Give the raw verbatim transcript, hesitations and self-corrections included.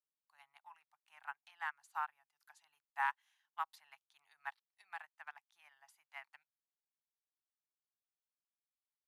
ne Olipa kerran elämäsarjat, jotka selittää lapsellekin ymmär- ymmärrettävällä kielellä sitä, että